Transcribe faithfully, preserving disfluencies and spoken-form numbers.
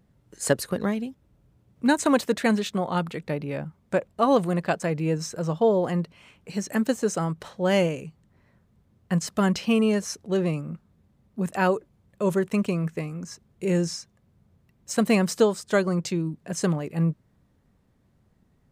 Subsequent writing? Not so much the transitional object idea, but all of Winnicott's ideas as a whole, and his emphasis on play and spontaneous living without overthinking things is something I'm still struggling to assimilate. And